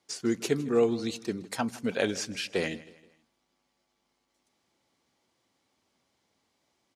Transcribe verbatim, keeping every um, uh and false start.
Es will Kimbrough sich dem Kampf mit Allison stellen.